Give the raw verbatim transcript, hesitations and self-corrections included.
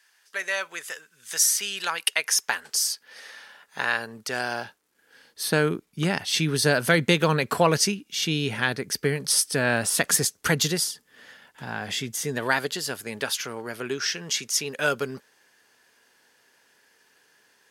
Play there with The Sea-Like Expanse. And uh, so, yeah, she was uh, very big on equality. She had experienced uh, sexist prejudice. Uh, she'd seen the ravages of the Industrial Revolution. She'd seen urban